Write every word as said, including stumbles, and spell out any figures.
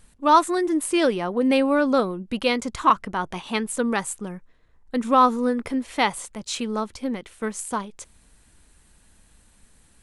Rosalind and Celia, when they were alone, began to talk about the handsome wrestler, and Rosalind confessed that she loved him at first sight.